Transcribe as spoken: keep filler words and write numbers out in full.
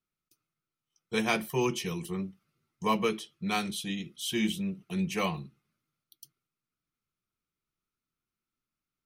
They had four children: Robert, Nancy, Susan, and John.